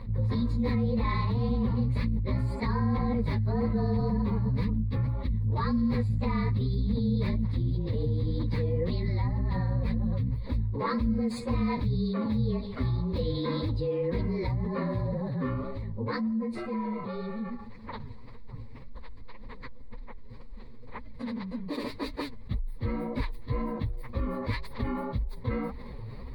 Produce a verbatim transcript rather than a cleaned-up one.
Each night I ask the stars up above, why must I be a teenager in love? Why must I be a teenager in love? Why must I be?